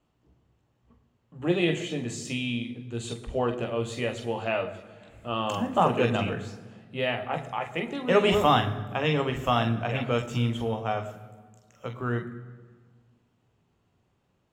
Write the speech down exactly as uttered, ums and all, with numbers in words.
Really interesting to see the support that O C S will have. Um, I thought good numbers. Teams. Yeah, I I think they really It'll be will. fun. I think it'll be fun. I yeah. think both teams will have a group